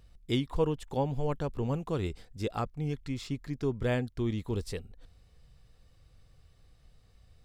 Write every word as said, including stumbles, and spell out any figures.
এই খরচ কম হওয়াটা প্রমাণ করে যে, আপনি একটি স্বীকৃত ব্র্যান্ড তৈরি করছেন।